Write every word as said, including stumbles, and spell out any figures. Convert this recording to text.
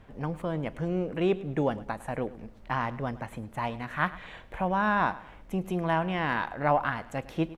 น้องเฟิร์นอย่าเพิ่งรีบด่วนตัดสรุปด่วนตัดสินใจนะคะเพราะว่าจริงๆแล้วเนี่ยเราอาจจะคิด